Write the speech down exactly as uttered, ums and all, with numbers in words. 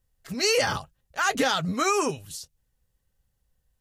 Me out. I got moves.